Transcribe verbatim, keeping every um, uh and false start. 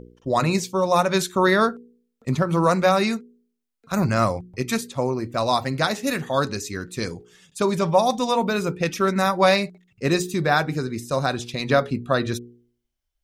twenties for a lot of his career in terms of run value. I don't know. It just totally fell off. And guys hit it hard this year too. So he's evolved a little bit as a pitcher in that way. It is too bad because if he still had his changeup, he'd probably just